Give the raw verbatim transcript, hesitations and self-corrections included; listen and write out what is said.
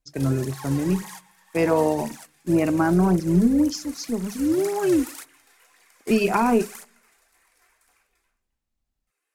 que no le gustan de mí. Pero mi hermano es muy sucio, es muy... Y, ay...